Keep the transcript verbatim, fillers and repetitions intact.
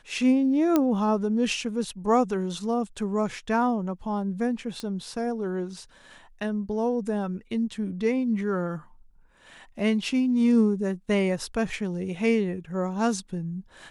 She knew how the mischievous brothers loved to rush down upon venturesome sailors and blow them into danger, and she knew that they especially hated her husband